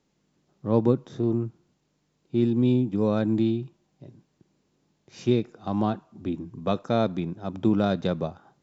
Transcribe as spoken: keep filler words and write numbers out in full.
Robert Soon, Hilmi Johandi and Shaikh Ahmad Bin Bakar Bin Abdullah Jabbar